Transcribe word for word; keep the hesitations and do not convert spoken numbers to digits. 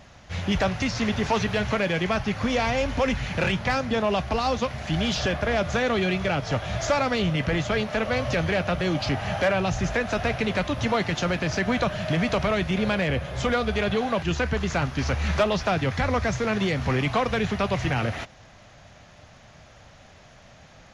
I tantissimi tifosi bianconeri arrivati qui a Empoli ricambiano l'applauso, finisce tre a zero. Io ringrazio Sara Meini per i suoi interventi, Andrea Taddeucci per l'assistenza tecnica, tutti voi che ci avete seguito. L'invito però è di rimanere sulle onde di Radio uno. Giuseppe Bisantis dallo stadio Carlo Castellani di Empoli ricorda il risultato finale.